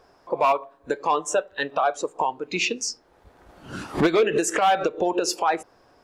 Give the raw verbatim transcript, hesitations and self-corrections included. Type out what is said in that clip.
About the concept and types of competitions. We're going to describe the Porter's five